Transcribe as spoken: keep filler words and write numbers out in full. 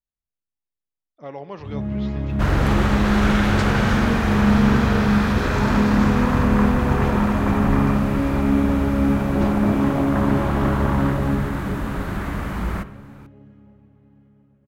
Alors moi je regarde plus les films.